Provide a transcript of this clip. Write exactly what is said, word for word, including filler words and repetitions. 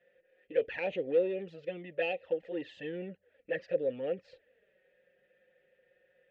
You know, Patrick Williams is going to be back hopefully soon, next couple of months.